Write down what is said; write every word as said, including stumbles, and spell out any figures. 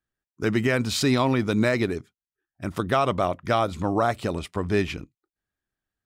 They began to see only the negative and forgot about God's miraculous provision.